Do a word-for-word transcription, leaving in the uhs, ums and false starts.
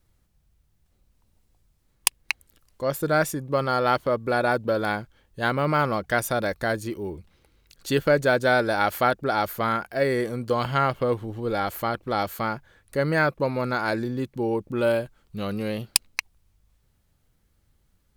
Kɔsiɖa si gbɔna la ƒe blaɖagbe la, yame manɔ kasa ɖeka dzi o. Tsi ƒe dzadza le afã kple afã eye ŋdɔ hã ƒe ʋuʋu le afã kple afã, ke míakpɔ mɔ na alilikpowo kple nyɔnyɔe.